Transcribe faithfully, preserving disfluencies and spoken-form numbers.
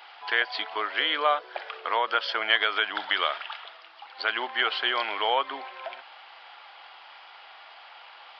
Teci ko žila, Roda se u njega zaljubila. Zaljubio se i on u Rodu,